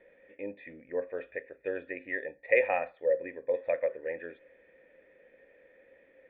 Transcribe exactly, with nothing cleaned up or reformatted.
into your first pick for Thursday here in Tejas, where I believe we're both talking about the Rangers.